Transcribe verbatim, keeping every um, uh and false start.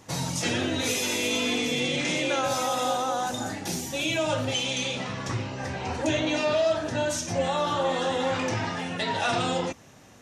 to lean on, lean on me when you're not strong, and I'll